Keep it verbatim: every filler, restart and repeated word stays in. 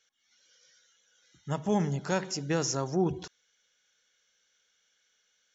Напомни, как тебя зовут?